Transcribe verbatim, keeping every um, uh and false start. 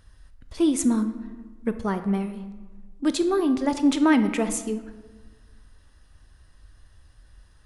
"Please, Mum," replied Mary, "would you mind letting Jemima dress you?"